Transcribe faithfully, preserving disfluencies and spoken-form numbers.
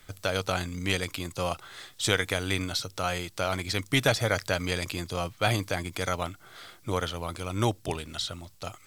herättää jotain mielenkiintoa Sörkän linnassa tai, tai ainakin sen pitäisi herättää mielenkiintoa vähintäänkin Keravan nuorisovankilan Nuppulinnassa, mutta